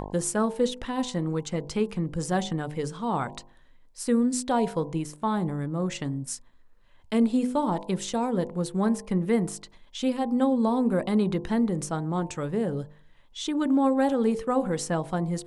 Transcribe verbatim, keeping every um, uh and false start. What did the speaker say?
The selfish passion which had taken possession of his heart soon stifled these finer emotions, and he thought if Charlotte was once convinced she had no longer any dependence on Montraville, she would more readily throw herself on his